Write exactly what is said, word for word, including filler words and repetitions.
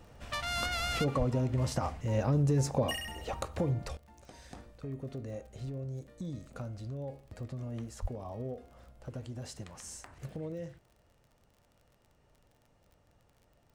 評価をいただきました。えー、安全スコアひゃくポイントということで、非常にいい感じの整いスコアを叩き出してます。このね